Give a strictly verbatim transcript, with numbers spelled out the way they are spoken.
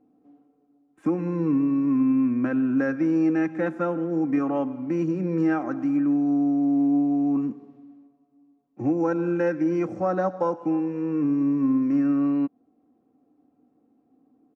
ثم الذين كفروا بربهم يعدلون هو الذي خلقكم من